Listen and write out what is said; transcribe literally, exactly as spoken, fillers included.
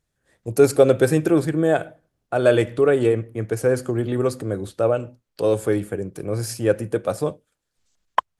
Entonces, cuando empecé a introducirme a, a la lectura y, em- y empecé a descubrir libros que me gustaban, todo fue diferente. No sé si a ti te pasó.